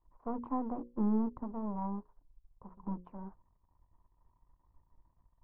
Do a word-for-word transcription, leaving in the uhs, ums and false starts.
such are the immutable laws of nature.